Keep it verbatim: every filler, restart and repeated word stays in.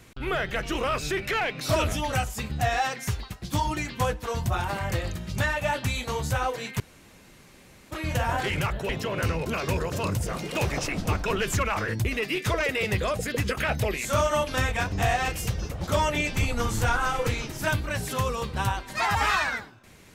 Mega Jurassic X! Con Jurassic X tu li puoi trovare, mega dinosauri che in acqua gionano la loro forza. dodici a collezionare in edicola e nei negozi di giocattoli. Sono Mega X con i dinosauri, sempre solo da